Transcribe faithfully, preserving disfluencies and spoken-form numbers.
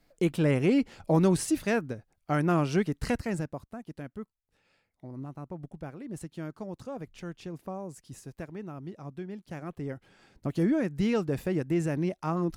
éclairé. On a aussi, Fred, un enjeu qui est très, très important, qui est un peu, on n'entend pas beaucoup parler, mais c'est qu'il y a un contrat avec Churchill Falls qui se termine en, en deux mille quarante et un. Donc, il y a eu un deal de fait il y a des années entre